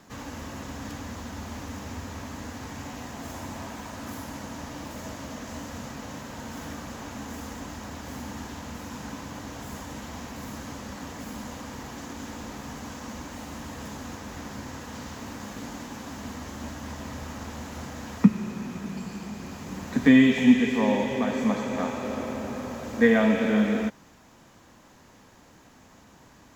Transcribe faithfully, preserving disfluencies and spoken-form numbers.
그때 주님께서 말씀하셨다. 내 양들은